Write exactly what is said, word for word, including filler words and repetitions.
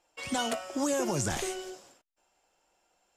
Now, where was I?